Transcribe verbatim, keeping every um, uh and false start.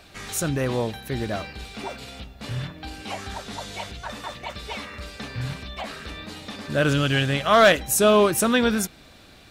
Someday we'll figure it out. That doesn't really do anything. Alright, so something with this